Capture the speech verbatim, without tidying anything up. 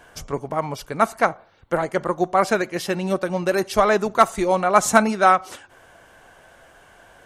Nos preocupamos que nazca, pero hay que preocuparse de que ese niño tenga un derecho a la educación, a la sanidad,